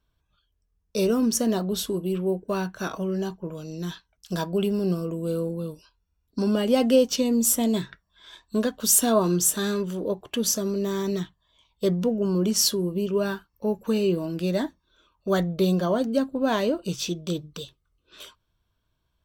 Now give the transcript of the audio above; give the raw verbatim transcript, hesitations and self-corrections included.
Era omusana gusuubirwa okwaka olunaku lwonna nga gulimu n'oluwewowewo. Mu malya g'ekyemisana nga ku ssaawa musanvu okutuusa munaana, ebbugumu lisuubirwa okweyongera wadde nga wajja kubaayo ekiddedde.